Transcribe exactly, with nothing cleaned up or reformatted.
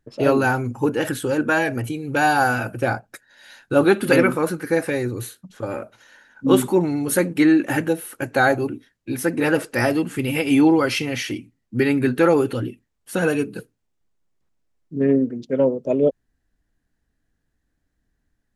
يلا يا اسألني. عم، خد اخر سؤال بقى متين بقى بتاعك. لو جبته تقريبا مم. خلاص انت كده فايز اصلا. مم. فاذكر مسجل هدف التعادل اللي سجل هدف التعادل في نهائي يورو ألفين وعشرين بين انجلترا وايطاليا. سهله جدا. مم. انجلترا وايطاليا.